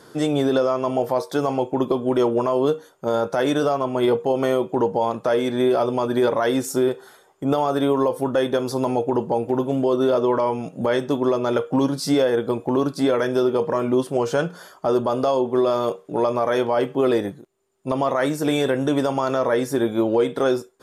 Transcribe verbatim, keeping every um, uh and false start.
இதில் தான் நம்ம ஃபஸ்ட்டு நம்ம கொடுக்கக்கூடிய உணவு தயிர் தான் நம்ம எப்போவுமே கொடுப்போம். தயிர் அது மாதிரி ரைஸு இந்த மாதிரி உள்ள ஃபுட் ஐட்டம்ஸும் நம்ம கொடுப்போம். கொடுக்கும்போது அதோட வயிற்றுக்குள்ளே நல்ல குளிர்ச்சியாக இருக்கும். குளிர்ச்சி அடைஞ்சதுக்கப்புறம் லூஸ் மோஷன் அது பந்தாவுக்குள்ளே உள்ள நிறைய வாய்ப்புகள் இருக்குது. நம்ம ரைஸ்லேயும் ரெண்டு விதமான ரைஸ் இருக்குது. White rice